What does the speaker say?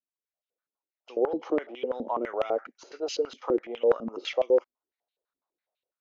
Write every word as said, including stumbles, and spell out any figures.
The World Tribunal on Iraq, Citizens Tribunal and the Struggle